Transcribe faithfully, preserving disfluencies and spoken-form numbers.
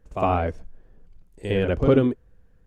five. And I put them